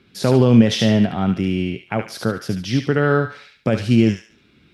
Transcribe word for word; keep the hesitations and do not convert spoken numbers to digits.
solo mission on the outskirts of Jupiter, but he is